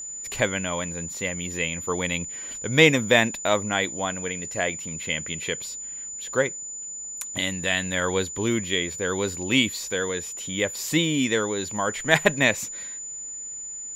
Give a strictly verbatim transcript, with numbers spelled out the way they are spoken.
Kevin Owens and Sami Zayn for winning the main event of night one, winning the tag team championships, which is great. And then there was Blue Jays, there was Leafs, there was T F C, there was March Madness.